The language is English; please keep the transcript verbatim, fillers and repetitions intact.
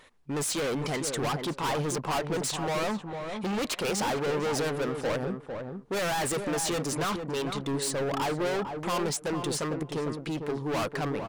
Monsieur intends to occupy his apartments tomorrow, in which case I will reserve them for him, whereas if Monsieur does not mean to do so, I will promise them to some of the king's people who are coming.